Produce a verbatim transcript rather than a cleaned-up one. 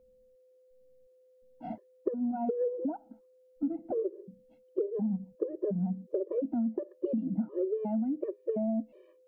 Từng ngày lên mắt với tôi, cho nên cuối tuần sẽ thấy tôi xách cái điện thoại ra quán cà phê